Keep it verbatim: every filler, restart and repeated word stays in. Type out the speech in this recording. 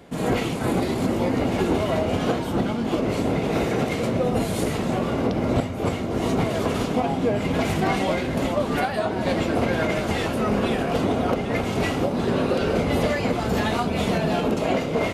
Sorry about that. I'll get that out.